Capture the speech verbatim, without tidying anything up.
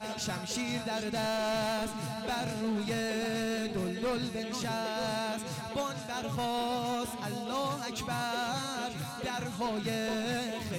شمشیر در دست بر روی دلدل بنشست، بن برخاست الله اکبر درهای